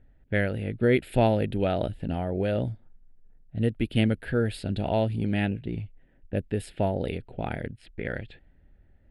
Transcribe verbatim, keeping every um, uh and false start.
Verily, a great folly dwelleth in our will, and it became a curse unto all humanity that this folly acquired spirit.